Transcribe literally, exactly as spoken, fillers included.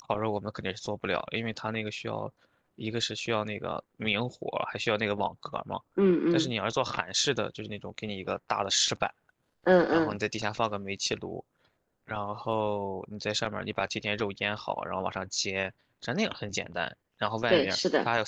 烤肉我们肯定是做不了，因为它那个需要，一个是需要那个明火，还需要那个网格嘛。嗯嗯。但是你要是做韩式的，就是那种给你一个大的石板，嗯嗯，然后你在底下放个煤气炉，然后你在上面你把这件肉腌好，然后往上煎，像那样很简单。然后外对，面是的，它还有